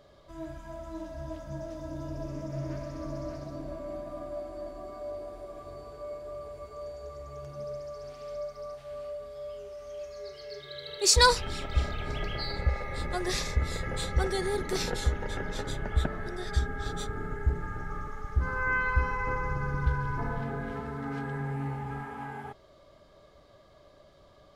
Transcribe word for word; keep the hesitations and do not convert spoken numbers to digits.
விஷ்ணு, அங்க அங்கதான் இருக்கு.